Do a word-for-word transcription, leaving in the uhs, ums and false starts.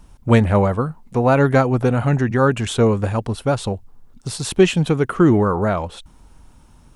When, however, the latter got within a hundred yards or so of the helpless vessel, the suspicions of the crew were aroused.